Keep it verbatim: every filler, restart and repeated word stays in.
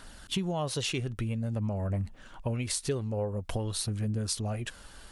She was as she had been in the morning, only still more repulsive in this light.